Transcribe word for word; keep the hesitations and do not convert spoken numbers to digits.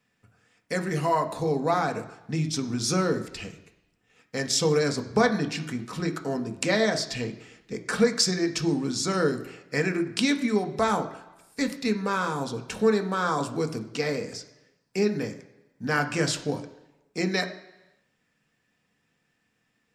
Every hardcore rider needs a reserve tank. And so there's a button that you can click on the gas tank that clicks it into a reserve, and it'll give you about fifty miles or twenty miles worth of gas in there. Now guess what? In that